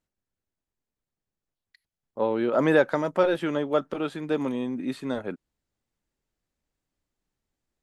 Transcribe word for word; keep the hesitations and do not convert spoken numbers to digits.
Obvio. Ah, mira, acá me apareció una igual, pero sin demonio y sin ángel.